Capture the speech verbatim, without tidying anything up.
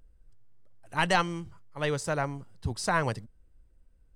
อาดัมอะลัยฮิวะซัลลัมถูกสร้างมาจาก